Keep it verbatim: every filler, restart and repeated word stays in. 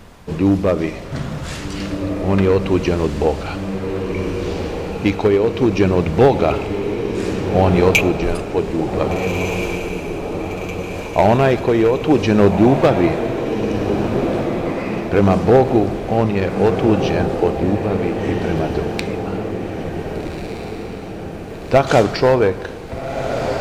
ljubavi, on je otuđen od Boga. I ko je otuđen od Boga, on je otuđen od ljubavi. A onaj koji je otuđen od ljubavi prema Bogu, on je otuđen od ljubavi i prema drugima. Takav čovjek